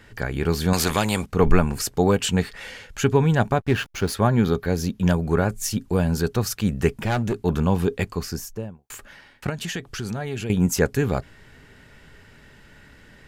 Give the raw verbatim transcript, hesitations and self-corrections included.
i rozwiązywaniem problemów społecznych, przypomina papież w przesłaniu z okazji inauguracji O N Z-owskiej dekady odnowy ekosystemów. Franciszek przyznaje, że inicjatywa